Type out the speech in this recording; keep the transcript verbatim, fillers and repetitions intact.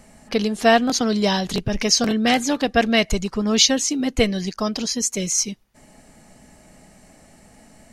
Che l'inferno sono gli altri perché sono il mezzo che permette di conoscersi mettendosi contro se stessi.